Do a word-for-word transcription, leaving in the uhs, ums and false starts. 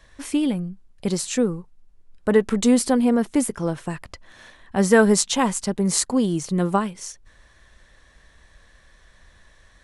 Feeling, it is true, but it produced on him a physical effect, as though his chest had been squeezed in a vice.